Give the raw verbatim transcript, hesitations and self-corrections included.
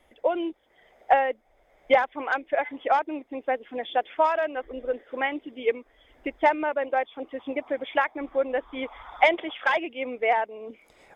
mit uns äh, ja, vom Amt für öffentliche Ordnung bzw. von der Stadt fordern, dass unsere Instrumente, die im Dezember beim deutsch-französischen Gipfel beschlagnahmt wurden, dass sie endlich freigegeben werden.